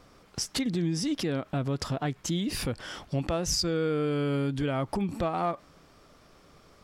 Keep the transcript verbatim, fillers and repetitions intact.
styles de musique à votre actif. On passe euh, de la compa